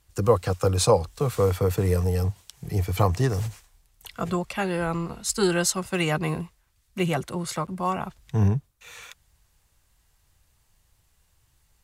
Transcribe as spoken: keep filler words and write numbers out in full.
jättebra katalysator för, för föreningen inför framtiden. Ja, då kan ju en styrelse och förening bli helt oslagbara. Mm.